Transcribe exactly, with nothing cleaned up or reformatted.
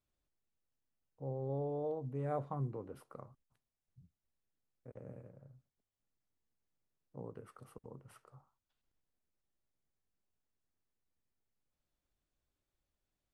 おー、ベアファンドですか。えー、そうですか、そうですか。